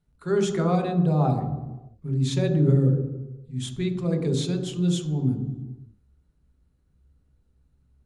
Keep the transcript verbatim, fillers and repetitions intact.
Curse God and die. But he said to her, You speak like a senseless woman.